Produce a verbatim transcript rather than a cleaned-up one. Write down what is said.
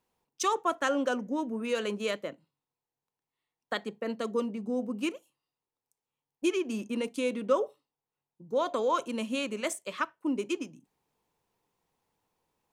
Copatal ngal goobu wiyole njiyaten tati pentagon ɗi goobu giri ɗiɗi ɗi ina keedi dow gooto o ina heedi les e hakkunde ɗiɗi ɗi